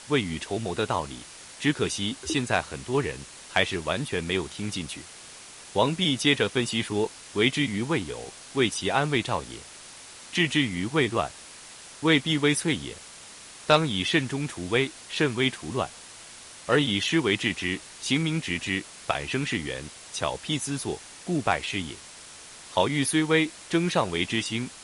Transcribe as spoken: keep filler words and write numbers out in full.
未雨绸缪的道理，只可惜现在很多人还是完全没有听进去。王弼接着分析说：为之于未有，为其安未兆也；治之于未乱，未必危脆也。当以慎终除危，慎危除乱，而以师为治之，行明直之，反生是源，巧辟兹作，故败师也。好玉虽微，争上为之兴，